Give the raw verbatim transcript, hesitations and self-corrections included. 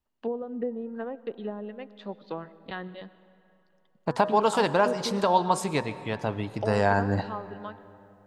Bu alanı deneyimlemek ve ilerlemek çok zor. Yani Ya tabii bir orası öyle. Biraz içinde astrofizikçi olması gerekiyor tabii ki de ortadan yani. kaldırmak